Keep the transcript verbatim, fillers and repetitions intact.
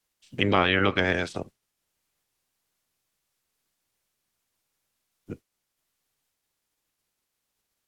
Imagino lo que es eso.